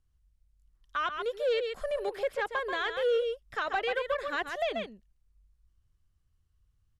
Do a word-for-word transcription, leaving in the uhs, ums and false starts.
আপনি কি এক্ষুনি মুখে চাপা না দিয়ে খাবারের ওপর হাঁচলেন?